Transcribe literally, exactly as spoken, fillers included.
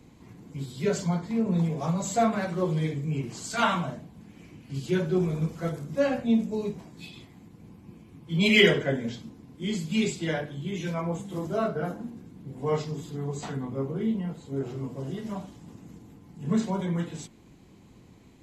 И я смотрел на него, оно самое огромное в мире, самое. И я думаю, ну когда-нибудь... И не верил, конечно. И здесь я езжу на мост Труда, да, ввожу своего сына Добрыню, свою жену Полину. И мы смотрим эти...